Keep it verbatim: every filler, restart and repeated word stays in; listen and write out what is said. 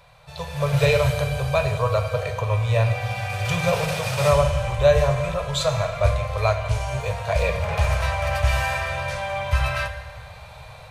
untuk menggairahkan kembali roda perekonomian, juga untuk merawat budaya wirausaha bagi pelaku U M K M.